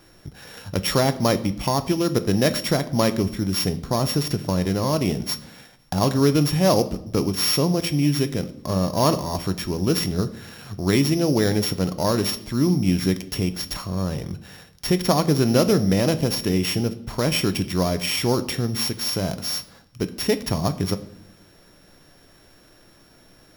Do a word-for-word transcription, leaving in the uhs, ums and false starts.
A track might be popular, but the next track might go through the same process to find an audience. Algorithms help, but with so much music uh, on offer to a listener, raising awareness of an artist through music takes time. TikTok is another manifestation of pressure to drive short-term success. But TikTok is a